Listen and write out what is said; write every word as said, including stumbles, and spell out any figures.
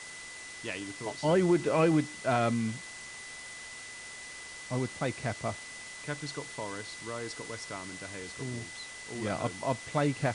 Yeah, you'd have thought so. I would, I would, um, I would play Kepa. Kepa's got Forest, Raya's got West Ham, and De Gea's got Wolves. All yeah, I'd, I'd play Kepa.